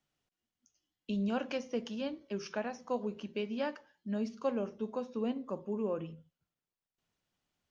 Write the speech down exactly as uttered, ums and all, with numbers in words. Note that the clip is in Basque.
Inork ez zekien euskarazko Wikipediak noizko lortuko zuen kopuru hori.